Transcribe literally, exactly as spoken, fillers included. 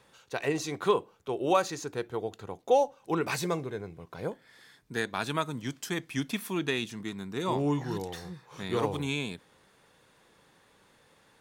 자, 엔싱크 또 오아시스 대표곡 들었고 오늘 마지막 노래는 뭘까요? 네, 마지막은 유투의 뷰티풀 데이 준비했는데요. 오이구요. 네, 여러분이